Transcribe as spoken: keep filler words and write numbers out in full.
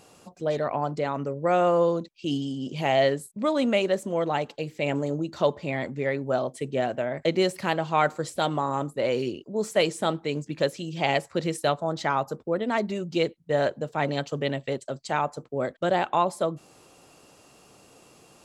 Later on down the road, he has really made us more like a family, and we co-parent very well together. It is kind of hard for some moms. They will say some things because he has put himself on child support, and I do get the, the financial benefits of child support, but I also